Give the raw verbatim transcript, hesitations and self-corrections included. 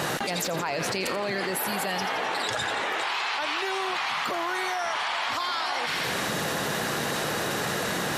against Ohio State earlier this season. A new career high.